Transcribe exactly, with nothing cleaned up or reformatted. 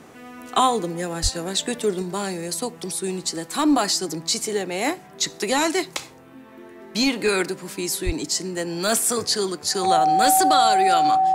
Aldım yavaş yavaş, götürdüm banyoya, soktum suyun içine. Tam başladım çitilemeye, çıktı geldi. Bir gördü Pufi'yi suyun içinde nasıl çığlık çığlığa, nasıl bağırıyor ama.